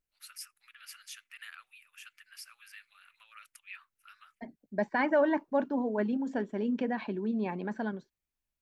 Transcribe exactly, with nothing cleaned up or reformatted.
مسلسل كوميدي مثلا شدنا قوي او شد الناس قوي زي ما ما وراء الطبيعه، فاهمه؟ بس عايزه اقول لك برضو هو ليه مسلسلين كده حلوين، يعني مثلا